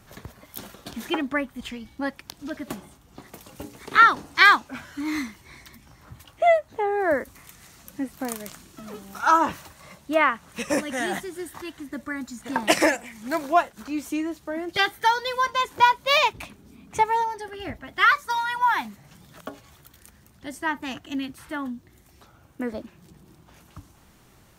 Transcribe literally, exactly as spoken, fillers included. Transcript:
He's gonna break the tree. Look, look at this. Ow, ow. That hurt. That's part of it. Ah. Yeah, like this is as thick as the branches get. No, what? Do you see this branch? That's the only one that's that thick. Except for the ones over here. But that's the only one. That's that thick, and it's still moving.